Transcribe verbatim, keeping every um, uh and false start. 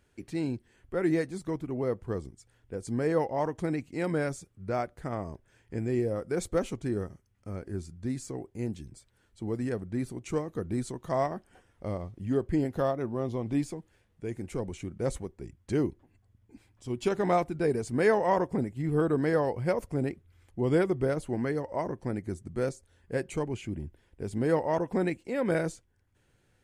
eighteen. Better yet, just go to the web presence. That's Mayo Auto Clinic M S dot com. And they, uh, their specialty uh, uh, is diesel engines. So whether you have a diesel truck or diesel car, uh, European car that runs on diesel, they can troubleshoot it. That's what they do. So check them out today. That's Mayo Auto Clinic. You heard of Mayo Health Clinic. Well, they're the best. Well, Mayo Auto Clinic is the best at troubleshooting. That's Mayo Auto Clinic M S.